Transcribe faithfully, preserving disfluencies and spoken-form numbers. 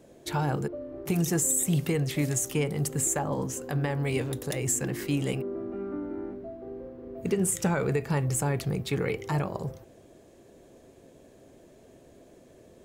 child. Things just seep in through the skin, into the cells, a memory of a place and a feeling. It didn't start with a kind of desire to make jewellery at all.